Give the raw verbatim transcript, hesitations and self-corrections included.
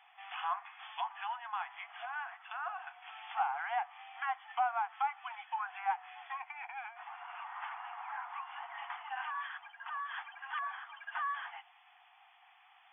Mum, I'm telling you, mate, it's her, it's her. Far out. Imagine Bobo's face when he finds out.